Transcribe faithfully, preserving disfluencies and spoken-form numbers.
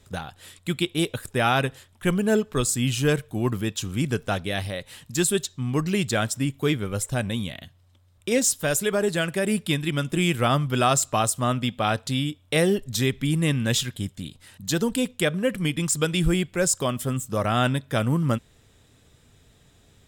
ਦਾ, ਕਿਉਂਕਿ ਇਹ ਅਖਤਿਆਰ criminal procedure code ਵਿੱਚ ਵੀ ਦਿੱਤਾ ਗਿਆ ਹੈ, ਜਿਸ ਵਿੱਚ ਮੁੱਢਲੀ ਜਾਂਚ ਦੀ ਕੋਈ ਵਿਵਸਥਾ ਨਹੀਂ ਹੈ। ਇਸ ਫੈਸਲੇ ਬਾਰੇ ਜਾਣਕਾਰੀ ਕੇਂਦਰੀ ਮੰਤਰੀ ਰਾਮ ਵਿਲਾਸ ਪਾਸਵਾਨ ਦੀ ਪਾਰਟੀ ਐਲ ਜੇ ਪੀ ਨੇ ਨਸ਼ਰ ਕੀਤੀ, ਜਦੋਂ ਕਿ ਕੈਬਨਿਟ ਮੀਟਿੰਗ ਸੰਬੰਧੀ ਹੋਈ ਪ੍ਰੈਸ ਕਾਨਫਰੰਸ ਦੌਰਾਨ ਕਾਨੂੰਨ ਮੰਤਰੀ